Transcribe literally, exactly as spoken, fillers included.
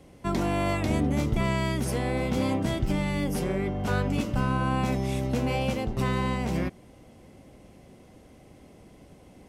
We're in the desert, in the desert, Bamidbar. You made a pattern.